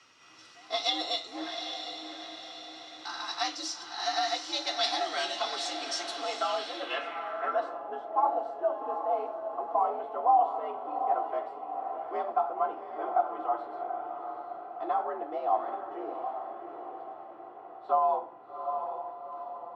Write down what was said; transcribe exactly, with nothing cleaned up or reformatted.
And, and, and I, I just, I, I can't get my head around it, how we're sinking six million dollars into this. And listen, there's problems still to this day. I'm calling Mister Walsh saying, please get them fixed. We haven't got the money. We haven't got the resources. And now we're into May already, June. So,